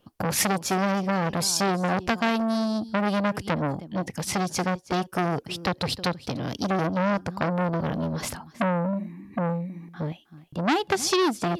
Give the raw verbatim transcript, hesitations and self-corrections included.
こうすれ違いがあるし、まあ、お互いに悪げなくてもなんていうかすれ違っていく人と人っていうのはいるよなとか思いながら見ました。うんうんはい、でナイトシリーズで言う